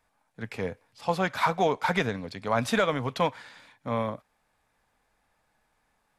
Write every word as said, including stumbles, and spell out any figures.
이렇게 서서히 가고 가게 되는 거죠. 이게 완치라고 하면 보통 어